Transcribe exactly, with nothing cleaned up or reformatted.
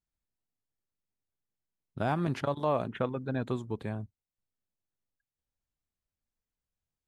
لا يا عم، ان شاء الله ان شاء الله الدنيا تظبط يعني.